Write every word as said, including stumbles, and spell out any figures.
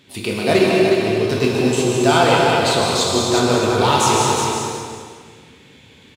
Finché magari li potete consultare, non so, ascoltando la classe.